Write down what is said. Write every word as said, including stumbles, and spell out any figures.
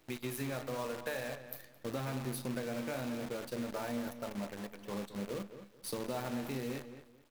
మీకు ఈజీగా అర్థం అవ్వాలంటే ఉదాహరణ తీసుకుంటే కనుక నేను ఒక చిన్న డ్రాయింగ్ వేస్తాను అనమాట అండి. ఇక్కడ చూడొచ్చు మీరు. సో ఉదాహరణకి